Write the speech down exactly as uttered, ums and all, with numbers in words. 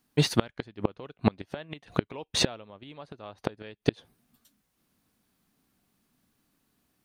Vist märkasid juba Dortmundi fännid, kui Klopp seal oma viimased aastaid veetis.